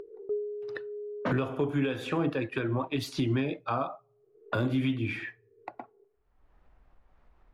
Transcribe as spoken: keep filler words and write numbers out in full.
Leur population est actuellement estimée à individus.